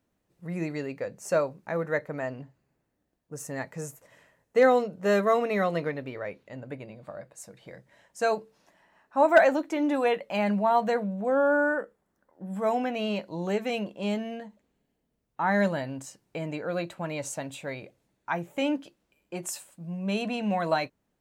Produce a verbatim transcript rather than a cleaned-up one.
really, really good. So I would recommend listening to that because they're on, the Romani are only going to be right in the beginning of our episode here. So, however, I looked into it, and while there were Romani living in Ireland in the early twentieth century, I think it's maybe more like